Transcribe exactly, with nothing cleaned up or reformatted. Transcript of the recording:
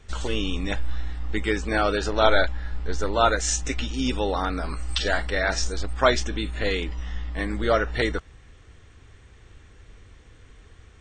clean, because now there's a lot of there's a lot of sticky evil on them, jackass. There's a price to be paid, and we ought to pay the